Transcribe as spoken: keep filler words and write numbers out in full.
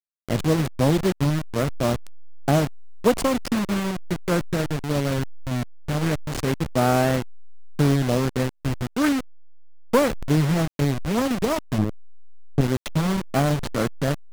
as well as Golden News, West Side. Uh, what's on T V for Star Trek, as well as uh, now we have to say goodbye to Lower Deck Season three, but we have a warm welcome to the return of Star Trek